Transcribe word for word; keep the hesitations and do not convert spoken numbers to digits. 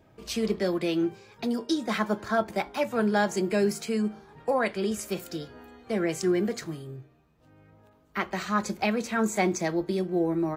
Tudor building, and you'll either have a pub that everyone loves and goes to, or at least fifty. There is no in between. At the heart of every town centre will be a war memorial.